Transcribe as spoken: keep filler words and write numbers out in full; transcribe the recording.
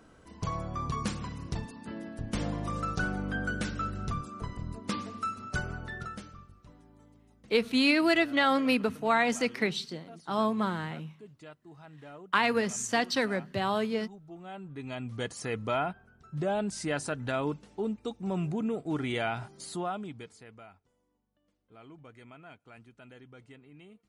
If you would have known me before I was a Christian, oh my, I was such a rebellious. Hubungan dengan Batseba dan siasat Daud untuk membunuh Uria, suami Batseba. Lalu bagaimana kelanjutan dari bagian ini?